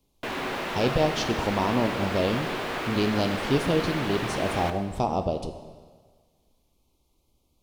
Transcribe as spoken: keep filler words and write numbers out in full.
Heiberg schrieb Romane und Novellen, in denen seine vielfältigen Lebenserfahrungen verarbeitet